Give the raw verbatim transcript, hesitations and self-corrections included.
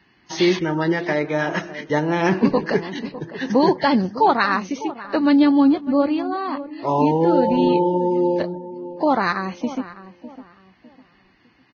Rasis namanya kayak jangan. Bukan, bukan. Kok rasis sih? Temannya monyet gorila. Oh. Gitu di. Kok rasis sih?